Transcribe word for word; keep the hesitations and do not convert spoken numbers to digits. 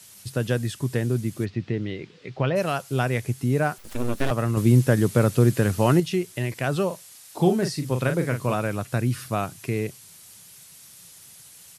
si sta già discutendo di questi temi. E qual era l'aria che tira? Secondo te l'avranno vinta gli operatori telefonici? E nel caso, come si potrebbe calcolare la tariffa che